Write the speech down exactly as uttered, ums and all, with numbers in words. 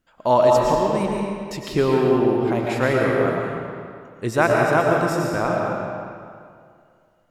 Oh, it's probably to kill Hank Schrader, right? Is that is that what this is about?